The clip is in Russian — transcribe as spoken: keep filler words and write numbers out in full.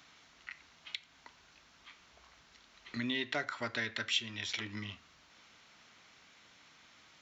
Мне и так хватает общения с людьми.